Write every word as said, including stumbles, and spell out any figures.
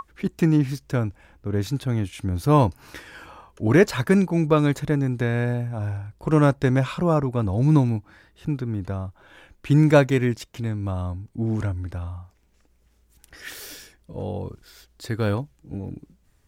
휘트니 휴스턴 노래 신청해 주시면서 올해 작은 공방을 차렸는데 아, 코로나 때문에 하루하루가 너무너무 힘듭니다. 빈 가게를 지키는 마음 우울합니다. 어, 제가요 어,